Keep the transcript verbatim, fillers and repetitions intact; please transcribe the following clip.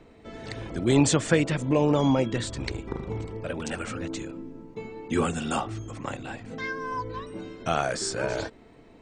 The winds of fate have blown on my destiny, but I will never forget you. You are the love of my life. Ah, sir.